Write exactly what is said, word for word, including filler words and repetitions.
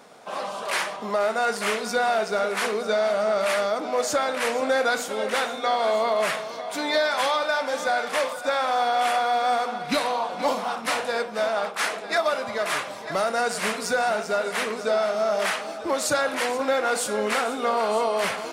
من از روز ازل بودم مسلمون رسول الله، توی عالم زر گفتم یا محمد ابن. یه بار دیگه من از روز ازل بودم مسلمون رسول الله،